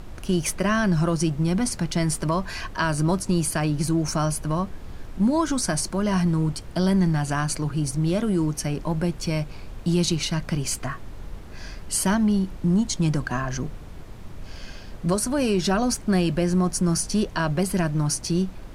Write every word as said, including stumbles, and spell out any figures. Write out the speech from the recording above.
všetkých strán hroziť nebezpečenstvo a zmocní sa ich zúfalstvo, môžu sa spoľahnúť len na zásluhy zmierujúcej obete Ježiša Krista. Sami nič nedokážu. Vo svojej žalostnej bezmocnosti a bezradnosti